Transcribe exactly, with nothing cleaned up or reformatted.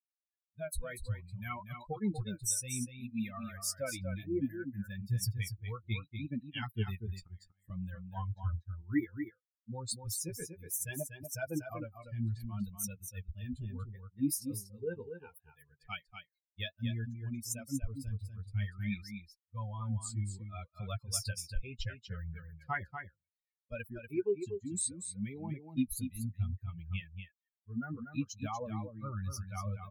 That's right, Tony. Now, according to that same E B R I study, many Americans anticipate working even after they retire from their long-term career. More specifically, seven out of ten respondents said that they plan to work at least a little after they retire. Yet, near twenty-seven percent of retirees go on to uh, collect a steady paycheck during their retirement. But if you're able to do so, you may want to keep some income coming in. Remember, each dollar you earn is a dollar that